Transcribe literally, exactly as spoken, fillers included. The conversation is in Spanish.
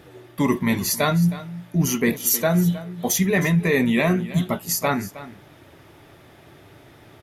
Turkmenistán, Uzbekistán, posiblemente en Irán y Pakistán.